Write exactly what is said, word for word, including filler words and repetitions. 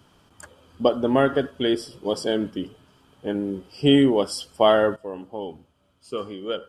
But the market-place was empty, and he was far from home, so he wept.